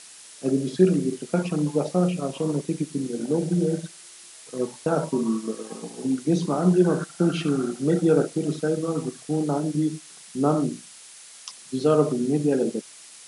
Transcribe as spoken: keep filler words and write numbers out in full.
ادي بيصير البيوتريفاكشن مبيحصلش عشان نتيجة ان اللوبيات بتاعت الجسم عندي ما بتكونش ميديا بكتيريا سايبر، بتكون عندي نون ديزيرابل ميديا للبكتيريا.